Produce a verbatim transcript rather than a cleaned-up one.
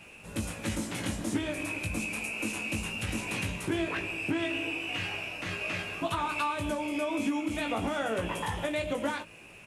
Big, big, big. But I, I know, no, you never heard. And they can rap.